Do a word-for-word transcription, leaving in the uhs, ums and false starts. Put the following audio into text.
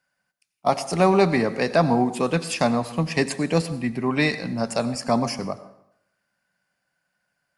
ათწლეულებია პეტა მოუწოდებს შანელს, რომ შეწყვიტოს მდიდრული ნაწარმის გამოშვება.